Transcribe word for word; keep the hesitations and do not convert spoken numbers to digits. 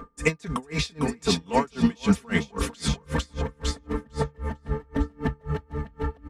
integration into larger mission frameworks.